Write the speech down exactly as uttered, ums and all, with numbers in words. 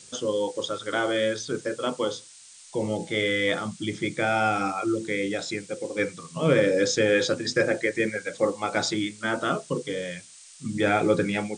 o cosas graves, etcétera, pues como que amplifica lo que ella siente por dentro, ¿no? Eh, ese- esa tristeza que tiene de forma casi innata, porque ya lo tenía